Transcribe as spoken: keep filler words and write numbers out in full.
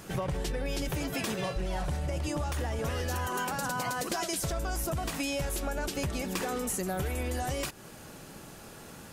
Me really feel to give up me, take you up like your Lord. Got this trouble so my face, man I fi give thanks in a real life.